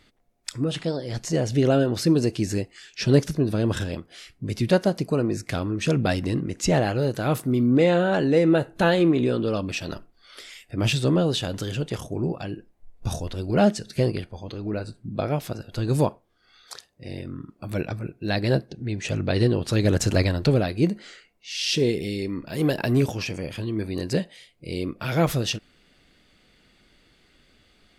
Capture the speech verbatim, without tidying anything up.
מה שכן רציתי להסביר למה הם עושים את זה, כי זה שונה קצת מדברים אחרים. בטיוטת התיקון המזכר, ממשל ביידן מציע להעלות את הרף מ-מאה ל-מאתיים מיליון דולר בשנה. ומה שזה אומר זה שהדרישות יחולו על פחות רגולציות, כן, יש פחות רגולציות ברף הזה, יותר גבוה. אבל, אבל להגנת ממשל ביידן, אני רוצה רגע לצאת להגנתו ולהגיד, שאני חושב, איך אני מבין את זה, הרף הזה של